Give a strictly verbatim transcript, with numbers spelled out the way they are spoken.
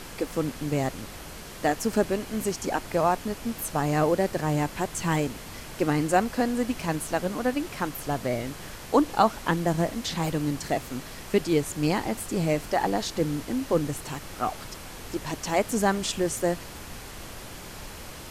gefunden werden. Dazu verbünden sich die Abgeordneten zweier oder dreier Parteien. Gemeinsam können sie die Kanzlerin oder den Kanzler wählen und auch andere Entscheidungen treffen, für die es mehr als die Hälfte aller Stimmen im Bundestag braucht. Die Parteizusammenschlüsse